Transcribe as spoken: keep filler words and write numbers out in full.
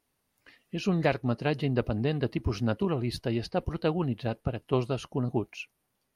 És un llargmetratge independent de tipus naturalista i està protagonitzat per actors desconeguts.